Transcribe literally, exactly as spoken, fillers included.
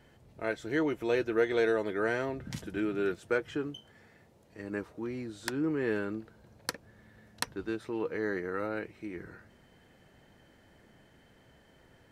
Alright, so here we've laid the regulator on the ground to do the inspection, and if we zoom in to this little area right here,